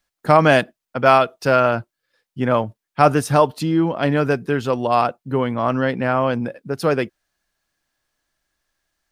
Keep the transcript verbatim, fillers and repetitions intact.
comment about, uh, you know, how this helped you. I know that there's a lot going on right now, and that's why, like,